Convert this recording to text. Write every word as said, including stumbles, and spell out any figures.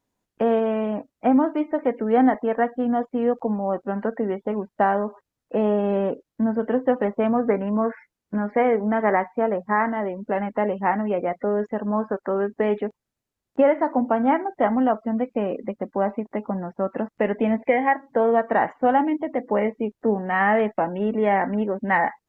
Eh, hemos visto que tu vida en la tierra aquí no ha sido como de pronto te hubiese gustado. Eh, nosotros te ofrecemos, venimos, no sé, de una galaxia lejana, de un planeta lejano y allá todo es hermoso, todo es bello. ¿Quieres acompañarnos? Te damos la opción de que, de que puedas irte con nosotros, pero tienes que dejar todo atrás. Solamente te puedes ir tú, nada de familia, amigos, nada.